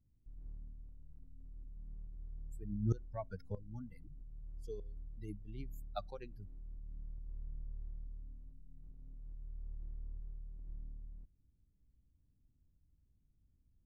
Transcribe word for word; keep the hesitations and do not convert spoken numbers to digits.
Nuer prophet called Mundeng. So they believe, according to